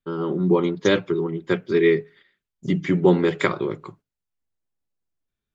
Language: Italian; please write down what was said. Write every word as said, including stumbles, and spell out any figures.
un buon interprete, un interprete di più buon mercato, ecco.